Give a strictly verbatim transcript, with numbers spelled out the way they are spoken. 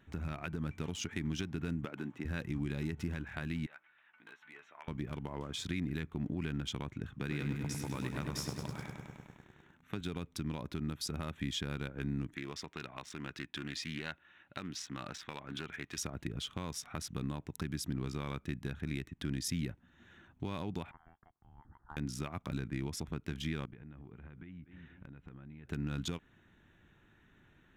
عدم الترشح مجددا بعد انتهاء ولايتها الحالية. من اس بي اس عربي أربعة وعشرين إليكم أولى النشرات الإخبارية المفصلة لهذا الصباح. فجرت امرأة نفسها في شارع في وسط العاصمة التونسية أمس، ما أسفر عن جرح تسعة أشخاص حسب الناطق باسم الوزارة الداخلية التونسية. وأوضح عن الزعق الذي وصف التفجير بأنه إرهابي أن ثمانية من الجرحى